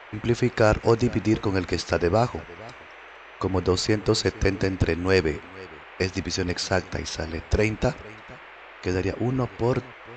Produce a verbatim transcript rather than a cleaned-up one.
Simplificar o dividir con el que está debajo. Como doscientos setenta entre nueve es división exacta y sale treinta, quedaría uno por